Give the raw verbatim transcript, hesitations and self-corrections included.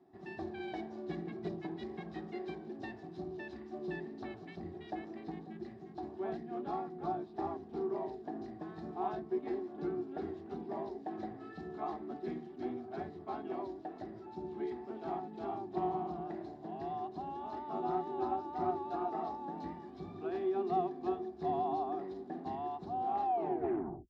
When your dark eyes start to roll, I begin to lose control. Come and teach me Espanol, sweet muchacha mine. Play your lover's part.